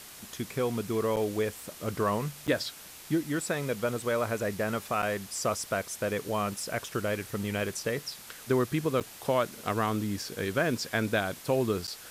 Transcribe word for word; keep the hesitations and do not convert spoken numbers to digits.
to kill Maduro with a drone? Yes. You're, you're saying that Venezuela has identified suspects that it wants extradited from the United States? There were people that caught around these events and that told us